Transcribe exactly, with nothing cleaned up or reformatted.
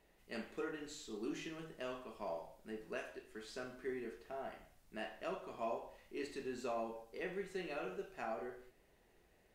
and put it in solution with alcohol. And they've left it for some period of time. And that alcohol is to dissolve everything out of the powder